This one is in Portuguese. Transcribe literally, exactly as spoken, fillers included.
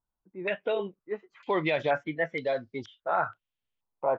Se tiver tão. Se a gente for viajar assim nessa idade que a gente está, para